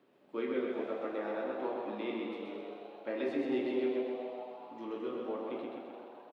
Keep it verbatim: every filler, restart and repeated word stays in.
कोई भी अगर कोटा पढ़ने आ रहा है ना तो आप ले लीजिए, पहले से सीखिए जूलॉजी और बॉटनी की